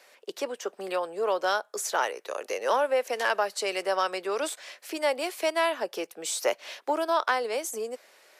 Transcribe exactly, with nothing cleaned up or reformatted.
iki buçuk milyon euroda ısrar ediyor deniyor ve Fenerbahçe ile devam ediyoruz. Finali Fener hak etmişti. Bruno Alves yeni